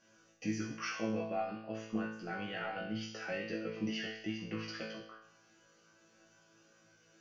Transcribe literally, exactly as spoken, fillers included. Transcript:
Diese Hubschrauber waren oftmals lange Jahre nicht Teil der öffentlich-rechtlichen Luftrettung.